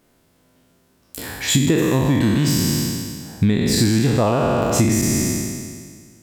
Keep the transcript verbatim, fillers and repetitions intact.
Je suis peut-être un peu utopiste, mais ce que je veux dire par là, c'est que